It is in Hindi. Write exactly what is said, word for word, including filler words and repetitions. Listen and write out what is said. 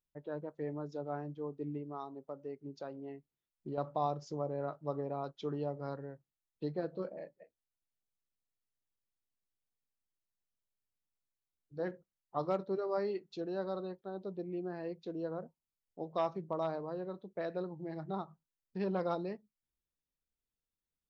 क्या क्या फेमस जगह हैं जो दिल्ली में आने पर देखनी चाहिए, या पार्क्स वगैरह वगैरह, चिड़ियाघर। ठीक है तो ए- देख, अगर तुझे भाई चिड़ियाघर देखना है तो दिल्ली में है एक चिड़ियाघर, वो काफी बड़ा है भाई। अगर तू पैदल घूमेगा ना तो ये लगा ले।